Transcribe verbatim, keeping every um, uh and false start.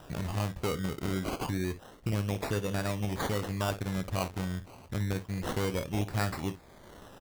and how important it is to, you know, make sure that not only the sales and marketing are talking and making sure that the accounts that you